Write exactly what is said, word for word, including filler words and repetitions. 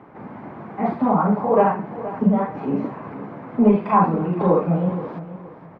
E sto ancora in attesa. Nel caso ritorni,